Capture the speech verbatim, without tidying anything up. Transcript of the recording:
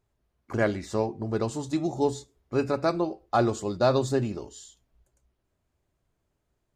Realizó numerosos dibujos retratando a los soldados heridos.